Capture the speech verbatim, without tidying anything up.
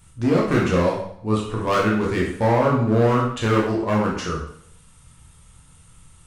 The upper jaw was provided with a far more terrible armature.